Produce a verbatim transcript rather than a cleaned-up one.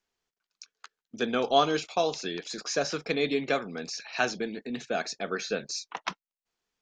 The no-honours policy of successive Canadian governments has been in effect ever since.